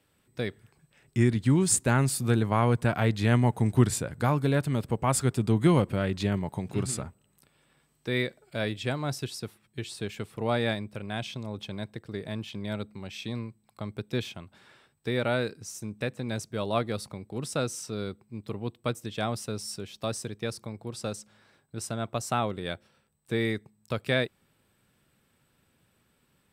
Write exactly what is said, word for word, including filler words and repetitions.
Taip. Ir jūs ten sudalyvavote I G M O konkurse. Gal galėtumėt papasakoti daugiau apie I G M O konkursą? Mhm. Tai I G M-as išsif, išsišifruoja International Genetically Engineered Machine Competition. Tai yra sintetinės biologijos konkursas, turbūt pats didžiausias šitos srities konkursas visame pasaulyje. Tai tokia